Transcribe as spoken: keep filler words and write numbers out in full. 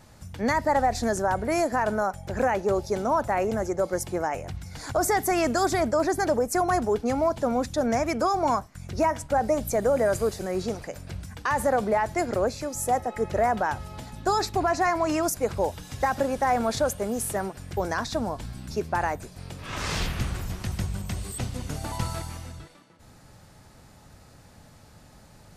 Неперевершено зваблює, гарно грає у кіно та іноді добре співає. Усе це їй дуже і дуже знадобиться у майбутньому, тому що невідомо, як складеться доля розлученої жінки. А заробляти гроші все-таки треба. Тож побажаємо їй успіху та привітаємо шостим місцем у нашому хіт-параді.